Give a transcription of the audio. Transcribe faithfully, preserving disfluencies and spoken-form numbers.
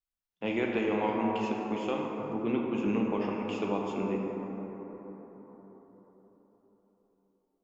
Әгәр дә яңагымны кисеп куйсам, бүген үк үземнең башымны кисеп атсын, ди.